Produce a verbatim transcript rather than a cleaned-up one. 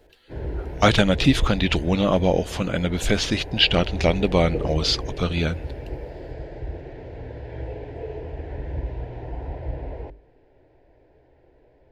Alternativ kann die Drohne aber auch von einer befestigten Start- und Landebahn aus operieren.